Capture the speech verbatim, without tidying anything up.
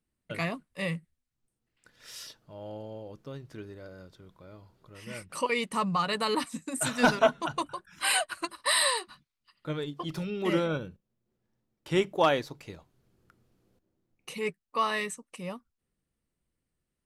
할까요? 네. 어, 어떤 힌트를 드려야 좋을까요? 그러면 거의 답 말해달라는 수준으로. 그러면 이, 이 네. 동물은 개과에 속해요. 객과에 속해요?